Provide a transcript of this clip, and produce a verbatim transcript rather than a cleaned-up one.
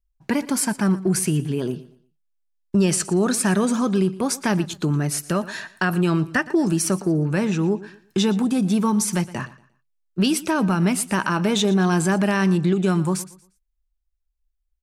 preto sa tam usídlili. Neskôr sa rozhodli postaviť tu mesto a v ňom takú vysokú väžu, že bude divom sveta. Výstavba mesta a veže mala zabrániť ľuďom vo